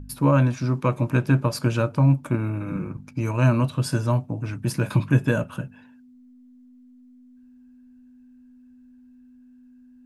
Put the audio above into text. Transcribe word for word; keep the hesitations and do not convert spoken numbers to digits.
L'histoire elle n'est toujours pas complétée parce que j'attends que qu'il y aurait une autre saison pour que je puisse la compléter après.